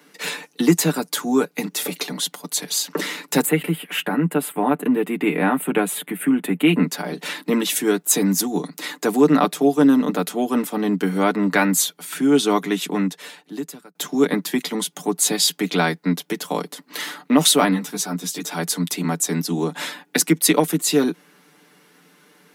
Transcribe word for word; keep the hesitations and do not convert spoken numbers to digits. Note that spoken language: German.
Literaturentwicklungsprozess. Tatsächlich stand das Wort in der D D R für das gefühlte Gegenteil, nämlich für Zensur. Da wurden Autorinnen und Autoren von den Behörden ganz fürsorglich und literaturentwicklungsprozessbegleitend betreut. Noch so ein interessantes Detail zum Thema Zensur. Es gibt sie offiziell